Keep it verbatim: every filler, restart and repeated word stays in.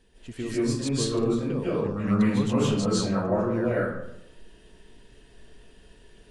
She feels, she feels indisposed and ill, and remains motionless in her watery lair.